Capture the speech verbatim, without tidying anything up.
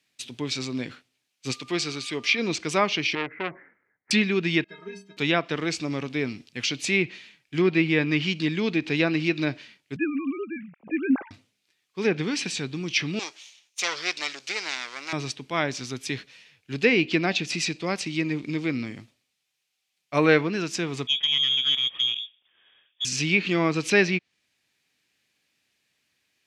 заступився за них. Заступився за цю общину, сказавши, що якщо ці люди є терористи, то я терорист номер один. Якщо ці люди є негідні люди, то я негідна людина номер один. Коли я дивився, я думаю, чому ця огидна людина, вона заступається за цих людей, які наче в цій ситуації є невинною. Але вони за це заплатили. З їхнього, за це з їх